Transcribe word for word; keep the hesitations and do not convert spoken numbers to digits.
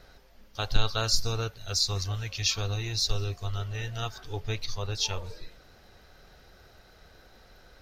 قطر قصد دارد از سازمان کشورهای صادرکننده نفت اوپک خارج شود.